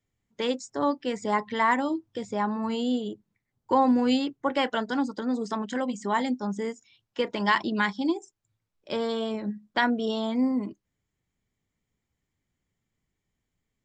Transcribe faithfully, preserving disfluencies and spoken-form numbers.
texto que sea claro, que sea muy, como muy, porque de pronto a nosotros nos gusta mucho lo visual, entonces que tenga imágenes. Eh, también